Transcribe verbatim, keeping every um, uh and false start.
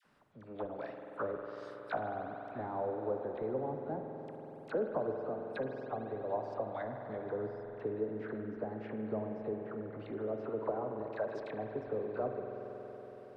went away, right? Um, now, was there data loss then? There's probably some, there's some data loss somewhere. Maybe there was data in transaction going, say, from your computer up to the cloud, and it got disconnected, so it was up.